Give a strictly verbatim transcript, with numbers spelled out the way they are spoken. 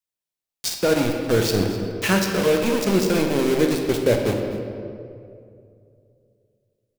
studied person has to, or even someone studying from a religious perspective,